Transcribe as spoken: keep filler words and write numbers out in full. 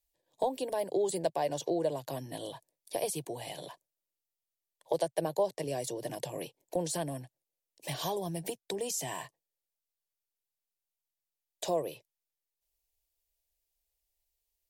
Onkin vain uusintapainos uudella kannella ja esipuheella. Ota tämä kohteliaisuutena, Tori, kun sanon, me haluamme vittu lisää. Tori.